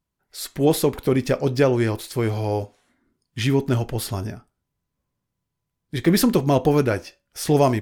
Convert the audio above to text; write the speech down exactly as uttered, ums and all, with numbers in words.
spôsob, ktorý ťa oddialuje od tvojho životného poslania. Keby som to mal povedať slovami